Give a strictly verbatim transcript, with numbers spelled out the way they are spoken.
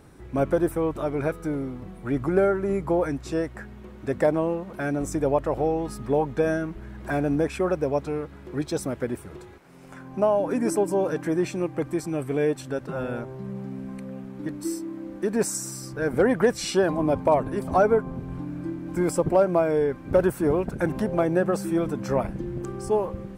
My paddy field, I will have to regularly go and check the canal and then see the water holes, block them, and then make sure that the water reaches my paddy field. Now, it is also a traditional practice in our village that uh, it's, it is a very great shame on my part if I were to supply my paddy field and keep my neighbor's field dry. So